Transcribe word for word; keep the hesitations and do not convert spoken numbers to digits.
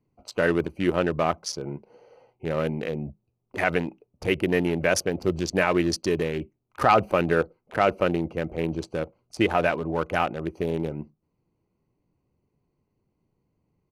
started with a few hundred bucks, and you know, and and haven't taken any investment until just now. We just did a crowdfunder crowdfunding campaign just to see how that would work out and everything. And